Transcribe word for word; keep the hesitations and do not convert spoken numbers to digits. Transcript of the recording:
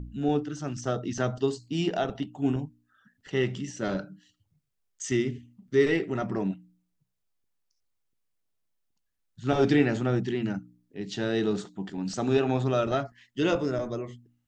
Moltres, Ansat y Zapdos y Articuno G X, ah, sí, de una promo. Es una vitrina, es una vitrina hecha de los Pokémon. Está muy hermoso, la verdad. Yo le voy a poner más valor.